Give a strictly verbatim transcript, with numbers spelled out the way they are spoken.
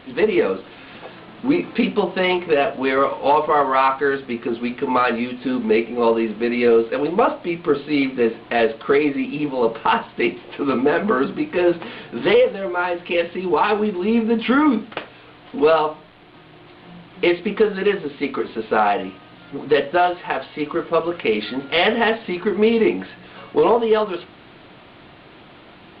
videos. We people think that we're off our rockers because we come on YouTube making all these videos, and we must be perceived as, as crazy, evil apostates to the members because they in their minds can't see why we leave the truth. Well, it's because it is a secret society that does have secret publications and has secret meetings. When all the elders